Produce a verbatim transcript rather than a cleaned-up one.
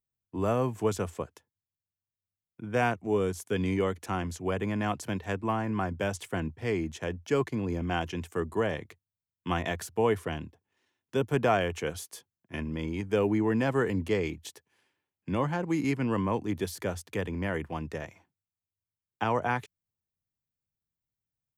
Love was afoot. That was the New York Times wedding announcement headline my best friend Paige had jokingly imagined for Greg, my ex-boyfriend, the podiatrist, and me, though we were never engaged, nor had we even remotely discussed getting married one day. Our act